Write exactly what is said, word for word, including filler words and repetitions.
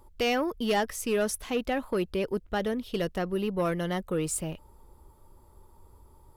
তেওঁ ইয়াক চিৰস্থায়িতাৰ সৈতে উৎপাদনশীলতা বুলি বৰ্ণনা কৰিছে।